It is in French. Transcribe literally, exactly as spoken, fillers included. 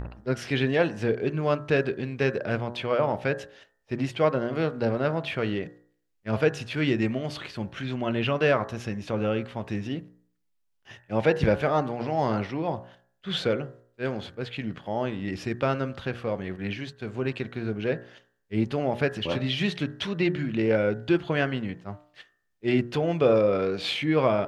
Donc ce qui est génial, The Unwanted Undead Adventurer, en fait, c'est l'histoire d'un av- d'un aventurier. Et en fait, si tu veux, il y a des monstres qui sont plus ou moins légendaires. Tu sais, c'est une histoire d'Heroic Fantasy. Et en fait, il va faire un donjon un jour, tout seul. Tu sais, on ne sait pas ce qui lui prend. Il, c'est pas un homme très fort, mais il voulait juste voler quelques objets. Et il tombe, en fait, je te Ouais. dis juste le tout début, les euh, deux premières minutes, hein. Et il tombe euh, sur euh,